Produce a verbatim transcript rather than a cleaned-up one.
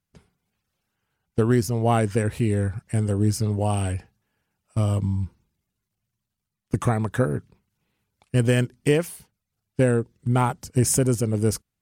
the reason why they're here and the reason why um, the crime occurred. And then if they're not a citizen of this